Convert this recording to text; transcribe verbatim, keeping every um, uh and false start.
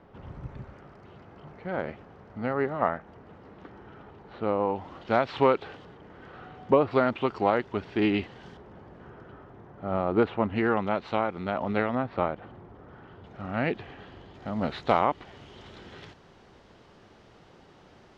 Okay, and there we are. So that's what both lamps look like, with the uh, this one here on that side and that one there on that side. Alright, I'm going to stop.